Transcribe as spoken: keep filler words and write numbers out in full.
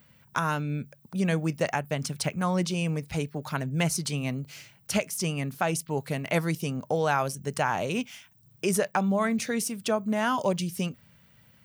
um, you know, with the advent of technology and with people kind of messaging and texting and Facebook and everything all hours of the day, is it a more intrusive job now, or do you think